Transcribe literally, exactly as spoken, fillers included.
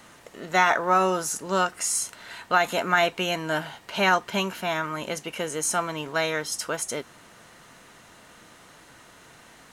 that rose looks like it might be in the pale pink family is because there's so many layers twisted.